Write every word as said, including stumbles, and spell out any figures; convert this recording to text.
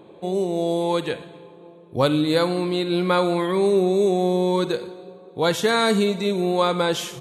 واليوم الموعود وشاهد ومشهود